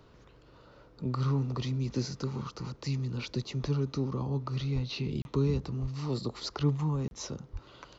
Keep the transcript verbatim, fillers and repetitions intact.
гром гремит из-за того что вот именно что температура о горячая и поэтому воздух вскрывается